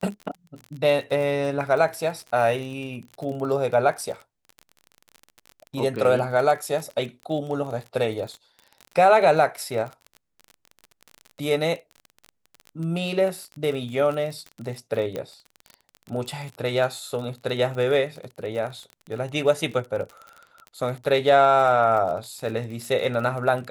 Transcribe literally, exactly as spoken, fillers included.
De, eh, las galaxias hay cúmulos de galaxias y Ok, dentro de las galaxias hay cúmulos de estrellas. Cada galaxia tiene miles de millones de estrellas. Muchas estrellas son estrellas bebés, estrellas, yo las digo así pues, pero son estrellas, se les dice enanas blancas